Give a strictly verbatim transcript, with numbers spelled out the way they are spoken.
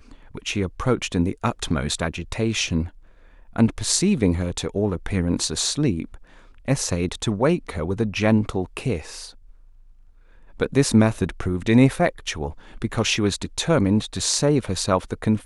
which he approached in the utmost agitation, and perceiving her to all appearance asleep, essayed to wake her with a gentle kiss. But this method proved ineffectual, because she was determined to save herself the confusion